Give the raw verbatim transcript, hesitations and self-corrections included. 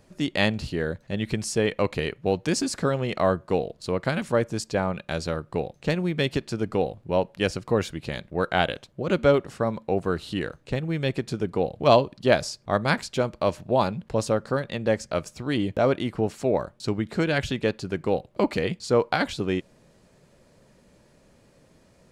the end here, and you can say, okay, well, this is currently our goal. So I'll kind of write this down as our goal. Can we make it to the goal? Well, yes, of course we can. We're at it. What about from over here? Can we make it to the goal? Well, yes. Our max jump of one plus our current index of three, that would equal four. So we could actually get to the goal. Okay, so actually,